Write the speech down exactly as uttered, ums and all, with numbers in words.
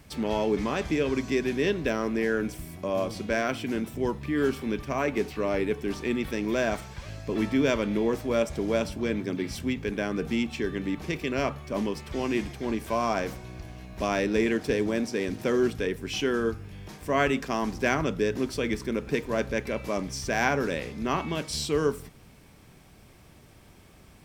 Small, we might be able to get it in down there in uh, Sebastian and Fort Pierce when the tide gets right, if there's anything left. But we do have a northwest to west wind going to be sweeping down the beach here, going to be picking up to almost twenty to twenty-five by later today, Wednesday and Thursday for sure. Friday calms down a bit. Looks like it's going to pick right back up on Saturday. Not much surf